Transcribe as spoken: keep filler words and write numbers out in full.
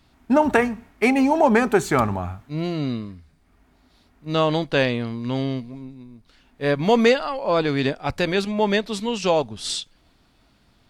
Não tem. Em nenhum momento esse ano, Marra. Hum. Não, não tenho. Não... É, momen... Olha, William, até mesmo momentos nos jogos.